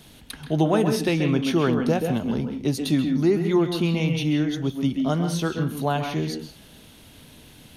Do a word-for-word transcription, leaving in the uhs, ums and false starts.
Well, the way to stay immature indefinitely is to live your teenage years with the uncertain flashes